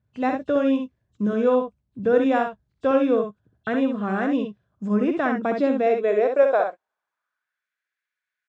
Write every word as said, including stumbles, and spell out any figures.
इतल्याच तळी, न्हंयो, दर्या, तळयो आनी व्हाळांनी व्हडीं ताणपाचे वेगवेगळे प्रकार।